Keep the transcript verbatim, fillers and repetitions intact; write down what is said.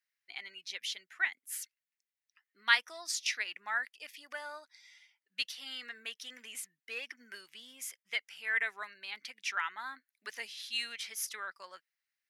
and an Egyptian prince. Michael's trademark, if you will, became making these big movies that paired a romantic drama with a huge historical event.